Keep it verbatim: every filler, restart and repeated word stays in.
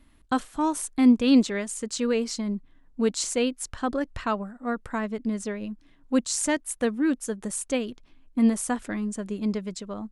a false and dangerous situation, which sates public power or private misery, which sets the roots of the state in the sufferings of the individual,